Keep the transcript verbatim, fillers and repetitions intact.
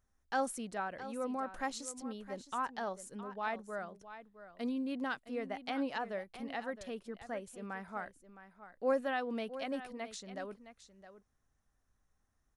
Elsie, daughter, Elsie, you are more daughter, precious are to me precious than aught else than in the wide world, world, and you need not fear that any other can any ever take your place in my heart, in my heart, or that I will make any connection that would